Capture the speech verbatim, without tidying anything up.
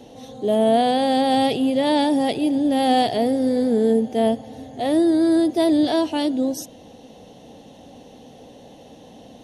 لا إله إلا أنت أنت الأحد